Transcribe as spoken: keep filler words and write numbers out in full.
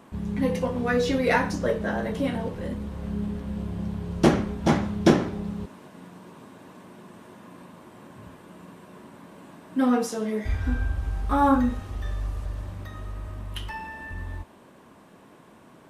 And I don't know why she reacted like that. I can't help it. No, I'm still here. Um...